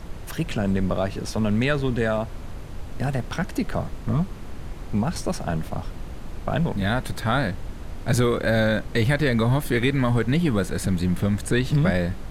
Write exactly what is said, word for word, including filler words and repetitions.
Frickler in dem Bereich ist, sondern mehr so der, ja, der Praktiker. Ne? Du machst das einfach. Beeindruckend. Ja, total. Also, äh, ich hatte ja gehofft, wir reden mal heute nicht über das S M siebenundfünfzig, mhm. weil